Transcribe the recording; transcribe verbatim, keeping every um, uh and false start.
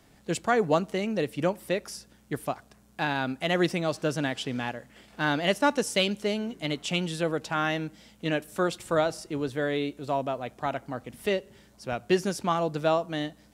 there's probably one thing that if you don't fix, you're fucked. Um, and everything else doesn't actually matter. Um, and it's not the same thing, and it changes over time. You know, at first for us, it was very, it was all about like product market fit. It's about business model development.